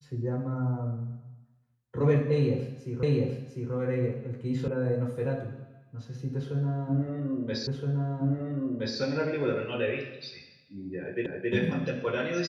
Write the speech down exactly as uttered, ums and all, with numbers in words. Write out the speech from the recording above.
se llama Robert Eggers, sí, Eggers, sí, Robert Eggers, el que hizo la de Nosferatu. No sé si te suena. Mm, me, ¿te suena? Mm, me suena la película, pero no la he visto, sí. Ya, ¿es del es contemporáneo de